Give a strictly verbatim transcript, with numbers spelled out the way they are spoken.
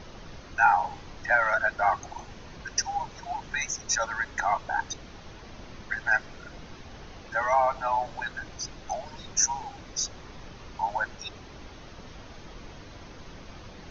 Now, Terra and Aqua, the two of you will face each other in combat. Remember, there are no winners, only truths. For when